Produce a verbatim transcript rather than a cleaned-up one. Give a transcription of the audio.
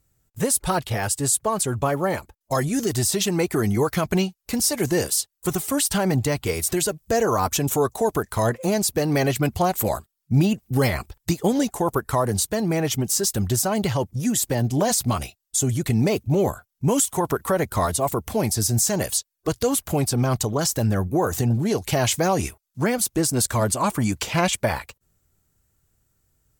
This podcast is sponsored by Ramp. Are you the decision maker in your company? Consider this. For the first time in decades, there's a better option for a corporate card and spend management platform. Meet Ramp, the only corporate card and spend management system designed to help you spend less money so you can make more. Most corporate credit cards offer points as incentives, but those points amount to less than their worth in real cash value. Ramp's business cards offer you cash back.